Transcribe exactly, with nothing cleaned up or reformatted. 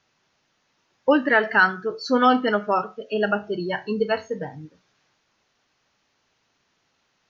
Oltre al canto, suonò il pianoforte e la batteria in diverse band.